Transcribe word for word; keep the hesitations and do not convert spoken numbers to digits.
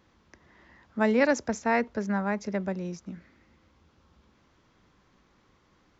валера спасает познавателя болезни